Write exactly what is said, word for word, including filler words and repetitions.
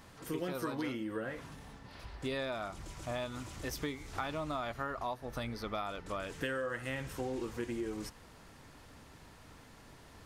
The one for Wii, just, right? Yeah, and it's be I don't know. I've heard awful things about it, but there are a handful of videos